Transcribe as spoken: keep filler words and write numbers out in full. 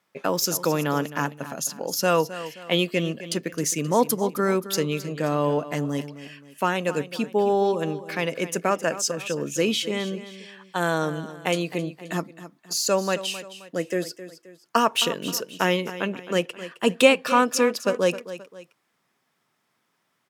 else is going on at the festival. So, and you can typically see multiple groups, and you can go and like find other people, and kind of, it's about that socialization. Um, and you can have so much, like there's options. I, I'm like, I get concerts, but like,